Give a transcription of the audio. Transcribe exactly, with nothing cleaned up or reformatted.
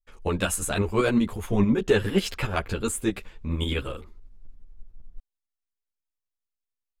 Und das ist ein Röhrenmikrofon mit der Richtcharakteristik Niere.